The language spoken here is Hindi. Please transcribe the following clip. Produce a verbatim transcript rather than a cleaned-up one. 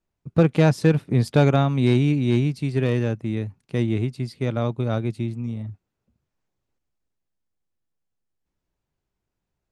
पर क्या सिर्फ इंस्टाग्राम यही यही चीज़ रह जाती है क्या? यही चीज़ के अलावा कोई आगे चीज़ नहीं है?